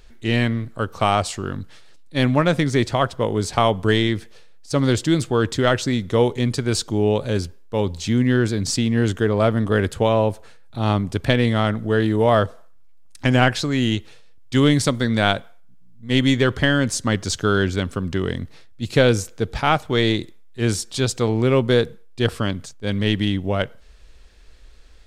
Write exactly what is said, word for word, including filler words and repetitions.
in our classroom. And one of the things they talked about was how brave some of their students were to actually go into the school as both juniors and seniors, grade eleven, grade twelve, um, depending on where you are, and actually doing something that maybe their parents might discourage them from doing, because the pathway is just a little bit different than maybe what